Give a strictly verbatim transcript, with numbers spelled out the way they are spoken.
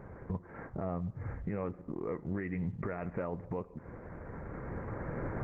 Um, you know, reading Brad Feld's book.